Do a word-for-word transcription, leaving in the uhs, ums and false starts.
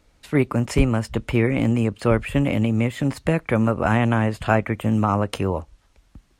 Frequency must appear in the absorption and emission spectrum of ionized hydrogen molecule.